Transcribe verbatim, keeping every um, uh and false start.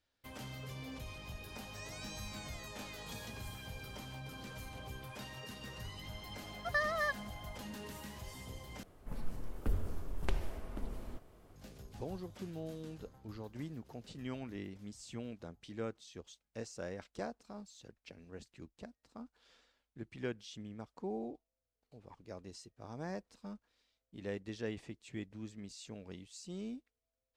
Bonjour tout le monde, aujourd'hui nous continuons les missions d'un pilote sur S A R quatre, Search and Rescue quatre. Le pilote Jimmy Marco, on va regarder ses paramètres. Il a déjà effectué douze missions réussies.